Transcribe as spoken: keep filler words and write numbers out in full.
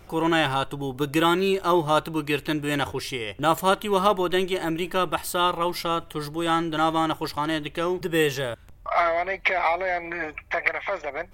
کۆڕۆنای هاتبوو بگرانی ئەو هاتبوو گرتن بوێ نەخۆشیە نافهاتی وەها بۆ دەنگی ئەمریکا بەحسا ڕەوشە توشبوویان دناوە نەخۆشخانەیە دکە و دبێژە ئەوانەی کە ئاڵیان تەنگە نەفەس دەبن